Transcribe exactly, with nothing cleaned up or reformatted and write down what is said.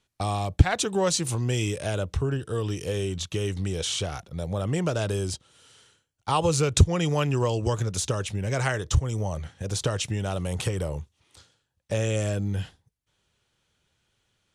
Uh, Patrick Reusse, for me, at a pretty early age, gave me a shot. And what I mean by that is I was a twenty-one-year-old working at the Star Tribune. I got hired at twenty-one at the Star Tribune out of Mankato. And